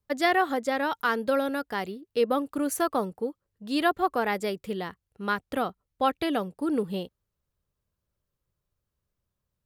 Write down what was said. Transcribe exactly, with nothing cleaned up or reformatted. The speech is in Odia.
ହଜାର ହଜାର ଆନ୍ଦୋଳନକାରୀ ଏବଂ କୃଷକଙ୍କୁ ଗିରଫ କରାଯାଇଥିଲା, ମାତ୍ର ପଟେଲଙ୍କୁ ନୁହେଁ ।